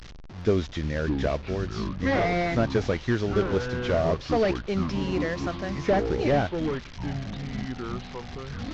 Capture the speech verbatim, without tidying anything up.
those generic job boards. You know? It's not just like, here's a lit list of jobs. So like Indeed or something? Exactly, yeah. So like Indeed or something?